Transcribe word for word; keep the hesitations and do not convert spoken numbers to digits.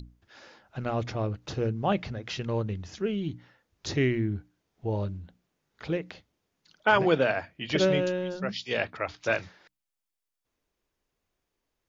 And I'll try to turn my connection on in three, two, one, click. And we're there. You just Ta-da. Need to refresh the aircraft then.